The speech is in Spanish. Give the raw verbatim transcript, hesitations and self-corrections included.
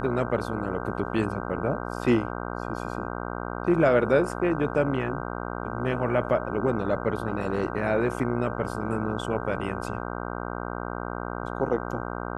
de una persona, lo que tú piensas, ¿verdad? Sí, sí, sí, sí. Sí, la verdad es que yo también, mejor la, pa- bueno, la personalidad define una persona, no su apariencia. Es correcto.